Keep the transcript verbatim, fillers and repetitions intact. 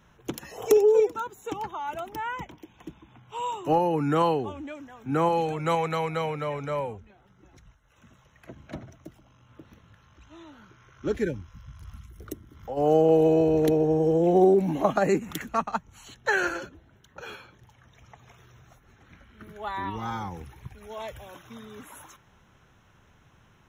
He came up so hot on that. Oh no. Oh no, no. No, no, no, no, no, no. Look at him. Oh my gosh. Wow. Wow. What a beast.